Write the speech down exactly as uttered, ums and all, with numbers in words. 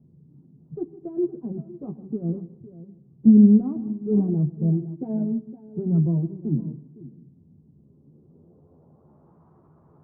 Systems and structures do not in and of themselves bring about peace.